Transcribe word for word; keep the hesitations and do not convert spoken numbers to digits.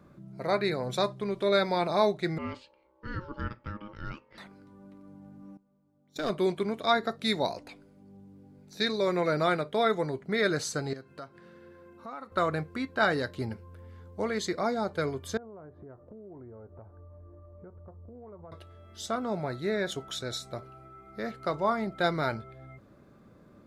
Radio on sattunut olemaan auki myös yhden yön. Se on tuntunut aika kivalta. Silloin olen aina toivonut mielessäni, että hartauden pitäjäkin olisi ajatellut sellaisia kuulijoita, jotka kuulevat sanoma Jeesuksesta ehkä vain tämän